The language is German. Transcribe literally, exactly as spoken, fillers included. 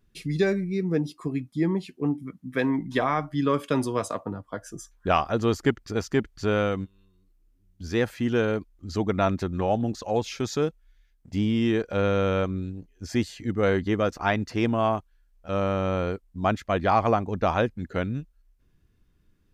wiedergegeben, wenn ich korrigiere mich und wenn ja, wie läuft dann sowas ab in der Praxis? Ja, also es gibt, es gibt äh, sehr viele sogenannte Normungsausschüsse, die äh, sich über jeweils ein Thema äh, manchmal jahrelang unterhalten können.